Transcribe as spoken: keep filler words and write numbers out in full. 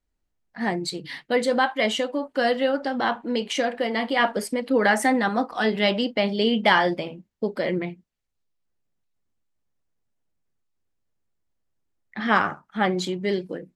हाँ जी। पर जब आप प्रेशर कुक कर रहे हो तब आप मेक श्योर करना कि आप उसमें थोड़ा सा नमक ऑलरेडी पहले ही डाल दें कुकर में। हाँ हाँ जी बिल्कुल।